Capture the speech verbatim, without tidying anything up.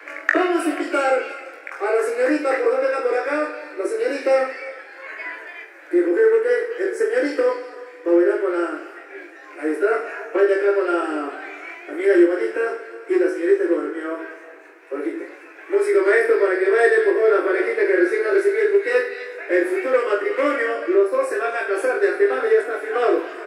Vamos a invitar a la señorita, por favor, venga por acá, la señorita, que porque el señorito va a bailar con la, ahí está, baila acá con la amiga Giovanita y la señorita con el mío Jorgito. Músico maestro para que baile, por favor, la parejita que recién ha recibido el buquet, el futuro matrimonio, los dos se van a casar, de antemano ya está firmado.